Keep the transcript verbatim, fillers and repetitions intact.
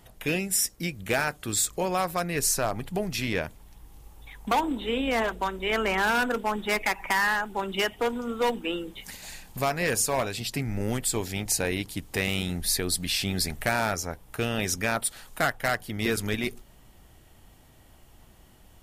cães e gatos. Olá, Vanessa, muito bom dia. Bom dia, bom dia, Leandro, bom dia, Cacá, bom dia a todos os ouvintes. Vanessa, olha, a gente tem muitos ouvintes aí que tem seus bichinhos em casa, cães, gatos. O Cacá aqui mesmo, ele